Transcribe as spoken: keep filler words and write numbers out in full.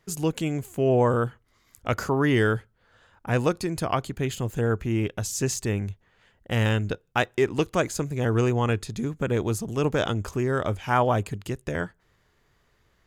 was looking for a career, I looked into occupational therapy assisting, and I, it looked like something I really wanted to do, but it was a little bit unclear of how I could get there.